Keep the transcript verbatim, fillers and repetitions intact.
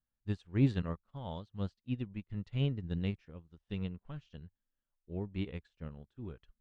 This reason or cause must either be contained in the nature of the thing in question, or be external to it.